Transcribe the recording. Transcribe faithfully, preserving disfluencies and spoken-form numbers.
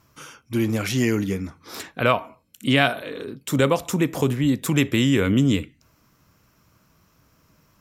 de l'énergie éolienne? Alors, il y a euh, tout d'abord tous les produits et tous les pays euh, miniers.